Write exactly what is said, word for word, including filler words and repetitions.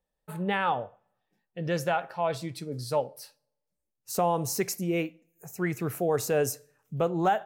now? And does that cause you to exult? Psalm sixty-eight, three through four says, but let